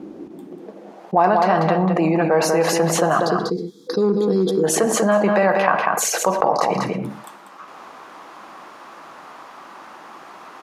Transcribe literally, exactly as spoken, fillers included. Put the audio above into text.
While attending the University of Cincinnati, Cole played for the Cincinnati Bearcats football team.